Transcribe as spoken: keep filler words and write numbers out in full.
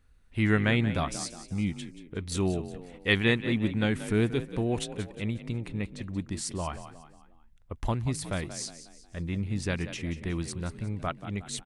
He remained thus, mute, absorbed, evidently with no further thought of anything connected with this life. Upon his face and in his attitude there was nothing but inexpressible